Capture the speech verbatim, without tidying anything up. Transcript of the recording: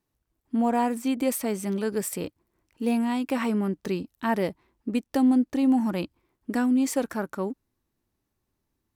म'रारजी देसाईजों लोगोसे लेङाइ गाहाय मन्थ्रि आरो बित्त मन्थ्रि महरै गावनि सोरखारखौ